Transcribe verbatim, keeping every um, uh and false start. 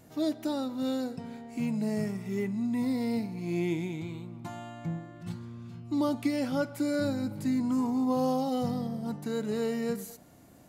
තව ඉනෙන්නේ මගේ හත තිනුවා අතරයස්